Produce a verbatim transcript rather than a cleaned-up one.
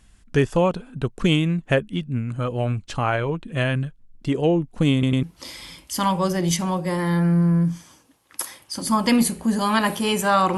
They thought the queen had eaten her own child and the old queen. Sono cose, diciamo, che sono temi su cui secondo me la Chiesa ormai